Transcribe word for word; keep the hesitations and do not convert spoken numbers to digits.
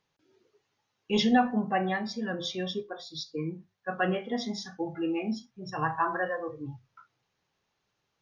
És un acompanyant silenciós i persistent que penetra sense compliments fins a la cambra de dormir.